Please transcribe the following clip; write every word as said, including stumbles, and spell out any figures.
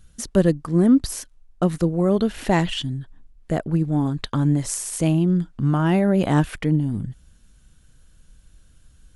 It's but a glimpse of the world of fashion that we want on this same miry afternoon.